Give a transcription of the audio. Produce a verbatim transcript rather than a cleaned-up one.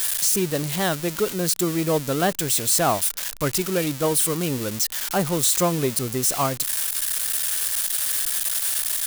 see and have the goodness to read all the letters yourself, particularly those from England. I hold strongly to this art.